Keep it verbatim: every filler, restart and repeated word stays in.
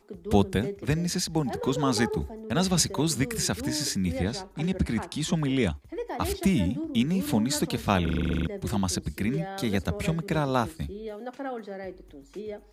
πότε δεν είσαι συμπονητικός μαζί του. Ένας βασικός δείκτης αυτής της συνήθειας είναι η επικριτική σου ομιλία. Αυτή είναι η φωνή στο κεφάλι που θα μας επικρίνει και για τα πιο μικρά λάθη.